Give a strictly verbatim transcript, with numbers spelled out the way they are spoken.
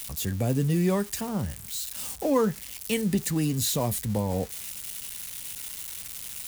sponsored by the New York Times, or in between softball